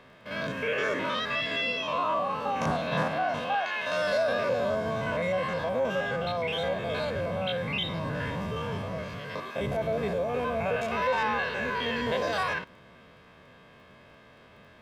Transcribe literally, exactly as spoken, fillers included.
Ahí está,